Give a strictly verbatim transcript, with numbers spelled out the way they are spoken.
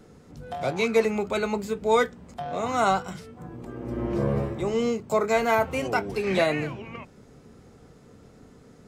Gagi, ang galing mo pala mag-support. Oo nga. Yung core nga natin, takting yan.